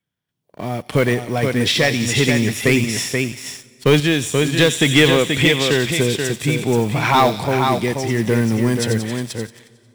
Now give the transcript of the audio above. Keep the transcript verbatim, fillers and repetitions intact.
uh, put it, like put machetes, it, like hitting, machetes hitting your face. Hitting your face. So it's just, so it's just to give just a, to picture, give a picture to, to people of how cold how it gets here during the winter. During the winter.